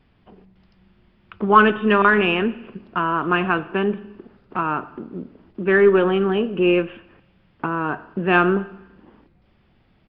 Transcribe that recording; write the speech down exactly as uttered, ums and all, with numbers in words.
wanted to know our names. Uh, my husband uh, very willingly gave uh, them